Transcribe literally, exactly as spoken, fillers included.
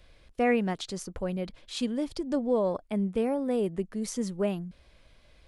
Very much disappointed, she lifted the wool, and there lay the goose's wing.